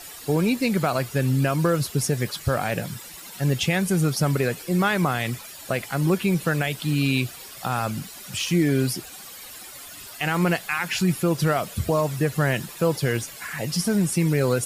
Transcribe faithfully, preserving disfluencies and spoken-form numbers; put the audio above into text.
But when you think about like the number of specifics per item and the chances of somebody, like in my mind, like I'm looking for Nike um, shoes and I'm going to actually filter out twelve different filters, it just doesn't seem realistic.